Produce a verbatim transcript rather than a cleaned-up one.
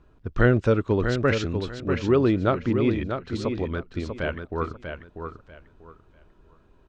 The parenthetical expressions would really not be needed to supplement the emphatic word.